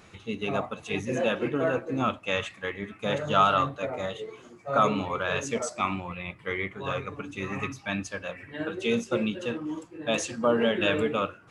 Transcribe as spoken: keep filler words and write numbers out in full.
ये जगह purchases debit हो जाती हैं और कैश क्रेडिट, कैश जा रहा होता है, कैश कम हो रहा है, एसेट्स कम हो रहे हैं, क्रेडिट हो जाएगा। परचेजेस एक्सपेंस है डेबिट, परचेज फर्नीचर एसेट बढ़ रहा है डेबिट और